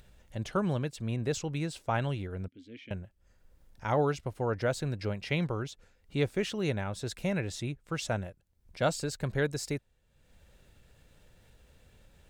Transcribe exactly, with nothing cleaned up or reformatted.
and term limits mean this will be his final year in the position. Hours before addressing the joint chambers, he officially announced his candidacy for Senate. Justice compared the state